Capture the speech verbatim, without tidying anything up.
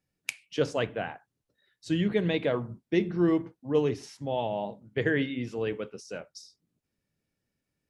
just like that. So you can make a big group really small very easily with the Sims.